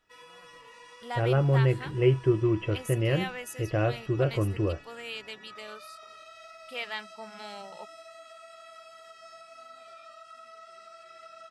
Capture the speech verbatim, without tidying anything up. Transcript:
Salamonek leitu du txostenean eta ahaztu da kontua.